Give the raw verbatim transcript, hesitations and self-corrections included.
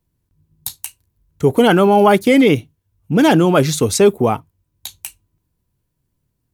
To kuna noman wake ne? Muna noma shi sosai kuwa.